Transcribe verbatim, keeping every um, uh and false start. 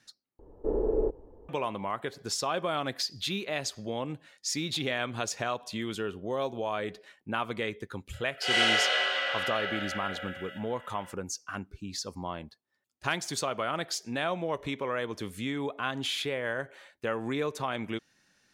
On the market, the Sibionics G S one C G M has helped users worldwide navigate the complexities of diabetes management with more confidence and peace of mind. Thanks to Sibionics, now more people are able to view and share their real-time glucose